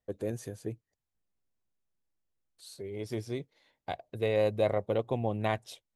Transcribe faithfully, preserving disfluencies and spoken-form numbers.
Competencia, sí. Sí, sí, sí. Ah, De, de raperos como Nach.